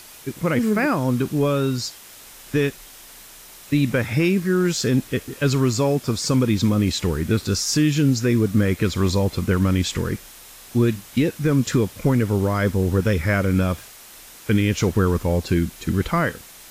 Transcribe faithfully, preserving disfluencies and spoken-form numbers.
what I mm-hmm. found was that the behaviors and as a result of somebody's money story, those decisions they would make as a result of their money story, would get them to a point of arrival where they had enough financial wherewithal to to retire.